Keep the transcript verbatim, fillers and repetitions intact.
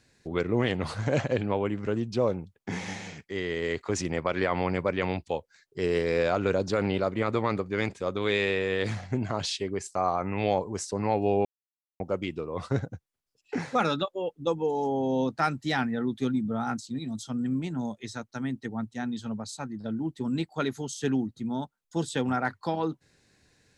o perlomeno è il nuovo libro di Johnny, e così ne parliamo, ne parliamo un po'. E allora Johnny, la prima domanda ovviamente, da dove nasce questa nuo- questo nuovo capitolo? Guarda, dopo, dopo tanti anni dall'ultimo libro, anzi io non so nemmeno esattamente quanti anni sono passati dall'ultimo, né quale fosse l'ultimo, forse è una raccolta